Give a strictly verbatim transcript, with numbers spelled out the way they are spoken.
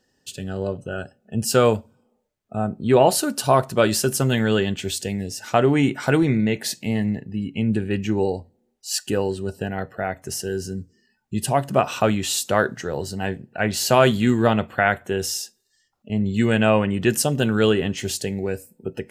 Interesting. I love that. And so um, you also talked about, you said something really interesting is how do we, how do we mix in the individual skills within our practices? And you talked about how you start drills, and I, I saw you run a practice in U N O, and you did something really interesting with, with the